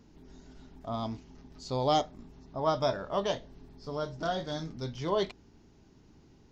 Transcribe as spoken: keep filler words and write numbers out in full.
Um, so a lot, a lot better. Okay, so let's dive in. The Joy